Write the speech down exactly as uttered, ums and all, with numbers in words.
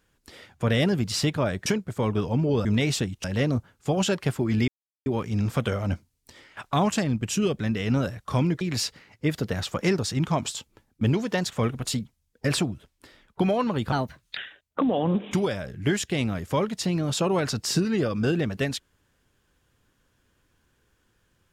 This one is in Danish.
For det andet vil de sikre, at tyndt befolkede områder og gymnasier i landet fortsat kan få elever inden for dørene. Aftalen betyder blandt andet, at kommende dels efter deres forældres indkomst, men nu vil Dansk Folkeparti altså ud. Godmorgen, Marie Krarup. Godmorgen. Du er løsgænger i Folketinget, og så er du altså tidligere medlem af Dansk